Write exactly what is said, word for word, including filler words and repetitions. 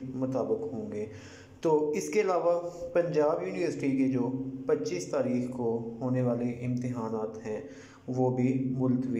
मुताबिक होंगे। तो इसके अलावा पंजाब यूनिवर्सिटी के जो पच्चीस तारीख को होने वाले इम्तिहानात हैं वो भी मुलतवी